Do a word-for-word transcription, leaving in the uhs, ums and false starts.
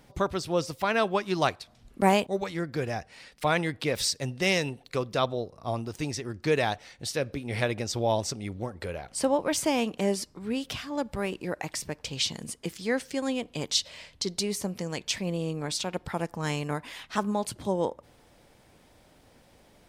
purpose was to find out what you liked. Right. Or what you're good at. Find your gifts and then go double on the things that you're good at instead of beating your head against the wall on something you weren't good at. So what we're saying is recalibrate your expectations. If you're feeling an itch to do something like training or start a product line or have multiple